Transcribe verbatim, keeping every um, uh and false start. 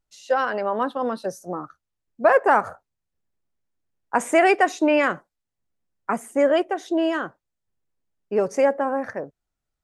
בבקשה, אני ממש ממש אשמח. בטח. עשירית השנייה. עשירית השנייה. היא הוציאה את הרכב.